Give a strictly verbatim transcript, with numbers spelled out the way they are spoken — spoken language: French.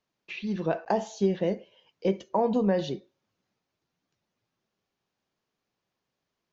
Le cuivre aciéré est endommagé.